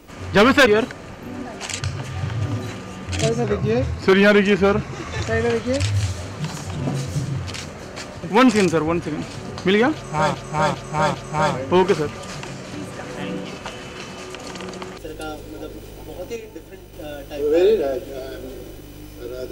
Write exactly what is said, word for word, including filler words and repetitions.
Javed sir यार ऐसा देखिए सर, यहाँ देखिए सर, साइड देखिए। One second sir, one second मिल गया? हाँ हाँ हाँ हाँ ओके सर। सर का मतलब बहुत ही डिफरेंट टाइप